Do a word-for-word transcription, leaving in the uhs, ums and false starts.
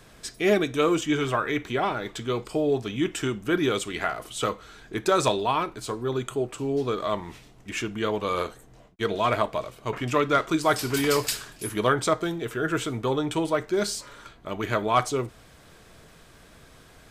And it goes, uses our A P I to go pull the YouTube videos we have. So it does a lot. It's a really cool tool that um, you should be able to get a lot of help out of. Hope you enjoyed that. Please like the video if you learned something. If you're interested in building tools like this, uh, we have lots of